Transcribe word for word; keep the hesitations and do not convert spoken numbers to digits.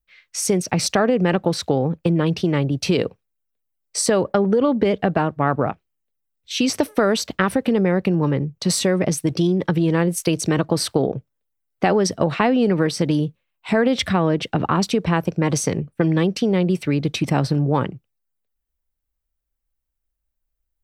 since I started medical school in nineteen ninety-two. So a little bit about Barbara. She's the first African-American woman to serve as the Dean of a United States Medical School. That was Ohio University Heritage College of Osteopathic Medicine from nineteen ninety-three to two thousand one.